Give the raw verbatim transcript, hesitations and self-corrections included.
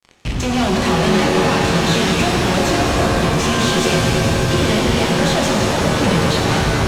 今天我们讨论的这个话题是中国今后有机实现一人两个摄像头意味着什么？